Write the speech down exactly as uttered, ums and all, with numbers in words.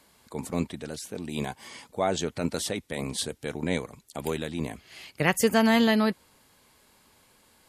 confronti della sterlina, quasi ottantasei pence per un euro. A voi la linea. Grazie Zanella. E noi